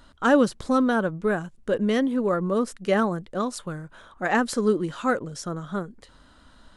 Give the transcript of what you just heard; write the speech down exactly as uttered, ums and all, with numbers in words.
I was plumb out of breath, but men who are most gallant elsewhere are absolutely heartless on a hunt.